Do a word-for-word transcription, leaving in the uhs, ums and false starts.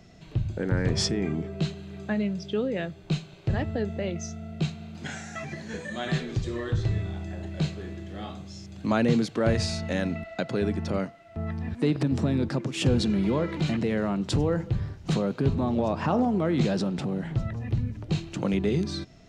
And I sing. My name is Julia, and I play the bass. My name is George, and I play the drums. My name is Bryce, and I play the guitar. They've been playing a couple shows in New York, and they are on tour for a good long while. How long are you guys on tour? twenty days.